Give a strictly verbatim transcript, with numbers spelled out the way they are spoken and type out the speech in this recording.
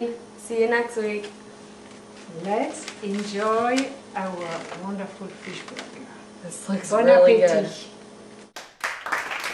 See you next week. Let's enjoy our wonderful fish burger. This looks bon really appétit. Good.